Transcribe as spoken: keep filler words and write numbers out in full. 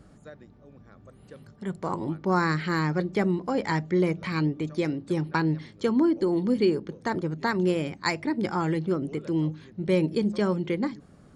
ระป๋องปัวหาวันจำอ้อยไอเปลทันติเจียมเจียงปันจะมุ่ยตุงมุ่ยริวปุตตามจะปุตตามเงไอกรับจะอ่อเลยหย่วมติตุงแบ่งเอ็นเจ้าเรนะ